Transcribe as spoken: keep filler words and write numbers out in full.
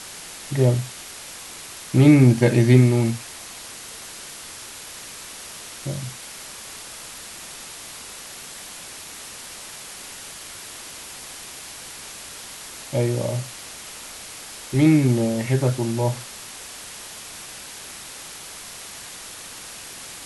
جامد. مين زائدين نون؟ تمام. أيوة. مين هبة الله؟